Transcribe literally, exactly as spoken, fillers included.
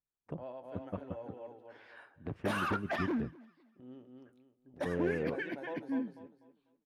اه اه فيلم حلو قوي برضه. ده فيلم جامد جدا. امم. و... مش قديم خالص.